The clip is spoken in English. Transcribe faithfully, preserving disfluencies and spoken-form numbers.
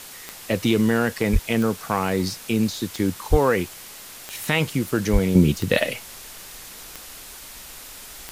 at the American Enterprise Institute. Corey, thank you for joining me today.